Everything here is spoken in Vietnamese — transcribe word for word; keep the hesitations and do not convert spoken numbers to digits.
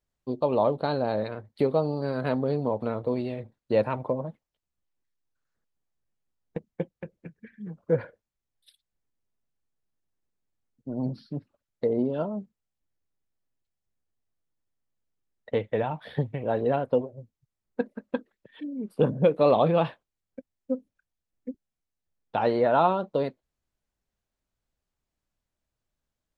Tôi có lỗi một cái là chưa có hai mươi tháng một nào tôi về thăm cô hết. Ừ, thì đó, thì thì đó là vậy đó tôi, tôi có lỗi quá. Tại vì ở đó tôi